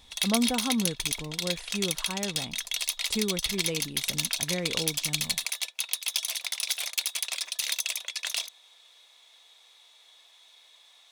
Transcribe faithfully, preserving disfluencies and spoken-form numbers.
Among the Humru people were a few of higher rank, two or three ladies and a very old general.